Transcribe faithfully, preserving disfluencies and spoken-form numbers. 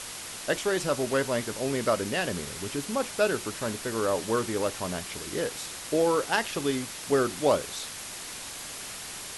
X-rays have a wavelength of only about a nanometer, which is much better for trying to figure out where the electron actually is. Or actually, where it was.